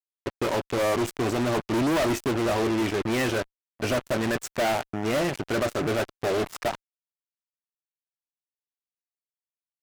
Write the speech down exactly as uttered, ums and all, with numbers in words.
od ruského zemného plynu a vy ste teda hovorili, že nie, že držať sa Nemecka nie, že treba sa držať Poľska.